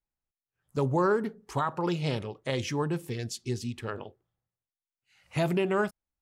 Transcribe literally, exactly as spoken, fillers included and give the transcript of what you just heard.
The word, properly handled as your defense, is eternal. Heaven and earth